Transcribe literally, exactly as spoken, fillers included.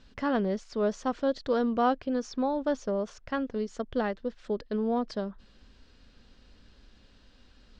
Colonists were suffered to embark in a small vessel scantily supplied with food and water.